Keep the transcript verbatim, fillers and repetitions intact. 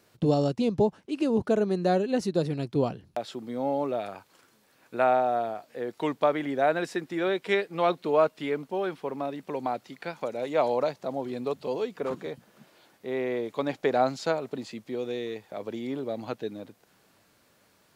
actuado a tiempo y que busca remendar la situación actual. Asumió la, la eh, culpabilidad en el sentido de que no actuó a tiempo en forma diplomática, ¿verdad? Y ahora estamos viendo todo y creo que eh, con esperanza al principio de abril vamos a tener